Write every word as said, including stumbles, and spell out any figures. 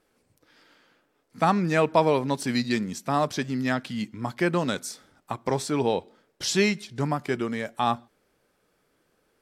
Tam měl Pavel v noci vidění, stál před ním nějaký Makedonec a prosil ho, přijď do Makedonie a